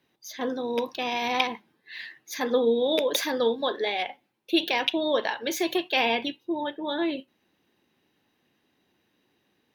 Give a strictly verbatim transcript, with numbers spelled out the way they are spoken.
ฉันรู้แก ฉันรู้ ฉันรู้หมดแหละ ที่แกพูดอะ ไม่ใช่แค่แกที่พูดเว้ย